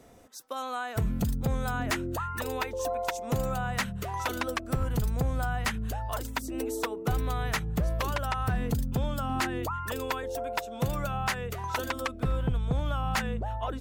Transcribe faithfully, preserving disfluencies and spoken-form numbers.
Spotlight, uh, moonlight, uh, nigga, why you trippin', get your Mariah. Shawty look good in the moonlight. All these pussy niggas so bad, my spotlight, moonlight, nigga, why you trippin', get your Mariah. Shawty look good in the moonlight. All these